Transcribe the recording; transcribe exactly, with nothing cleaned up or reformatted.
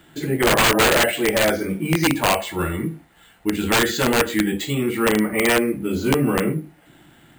This particular hardware actually has an EasyTalks room, which is very similar to the Teams room and the Zoom room.